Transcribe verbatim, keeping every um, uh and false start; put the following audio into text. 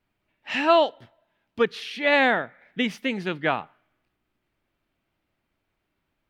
help but share these things of God.